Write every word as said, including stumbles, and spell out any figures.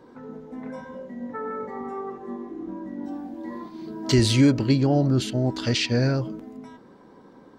Tes yeux brillants me sont très chers.